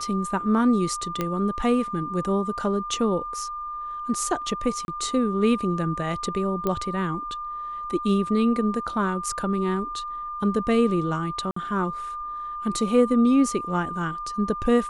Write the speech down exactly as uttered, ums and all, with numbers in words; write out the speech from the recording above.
paintings that man used to do on the pavement with all the coloured chalks. And such a pity, too, leaving them there to be all blotted out. The evening and the clouds coming out, and the Bailey light on Howth, and to hear the music like that, and the perfume